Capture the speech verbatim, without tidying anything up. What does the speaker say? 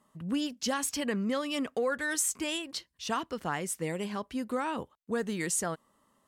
We just hit a million orders stage. Shopify's there to help you grow. Whether you're selling